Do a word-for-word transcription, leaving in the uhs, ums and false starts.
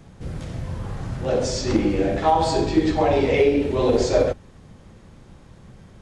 Let's see, uh, comps at two twenty-eight will accept